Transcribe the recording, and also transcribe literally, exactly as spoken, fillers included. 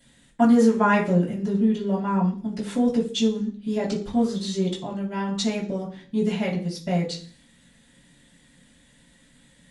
On his arrival in the Rue de l'Homme Armé on the fourth of June, he had deposited it on a round table near the head of his bed.